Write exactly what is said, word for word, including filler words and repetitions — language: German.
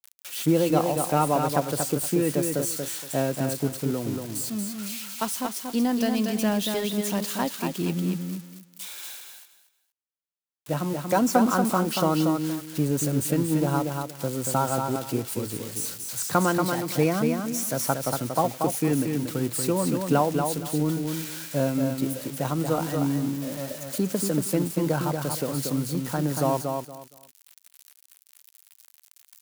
schwierige Aufgabe, aber ich habe das Gefühl, dass das äh, ganz gut gelungen ist. Was hat Ihnen denn in dieser schwierigen Zeit Halt gegeben? Wir haben ganz am Anfang schon dieses Empfinden gehabt, dass es Sarah gut geht, wo sie ist. Das kann man nicht erklären, das hat was mit Bauchgefühl, mit Intuition, mit Glauben zu tun. Ähm, die, wir haben so ein äh, tiefes Empfinden gehabt, dass wir uns um sie keine Sorgen